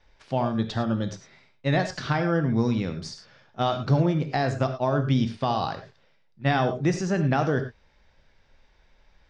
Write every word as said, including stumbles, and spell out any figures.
farm to tournaments, and that's Kyren Williams uh, going as the R B five. Now, this is another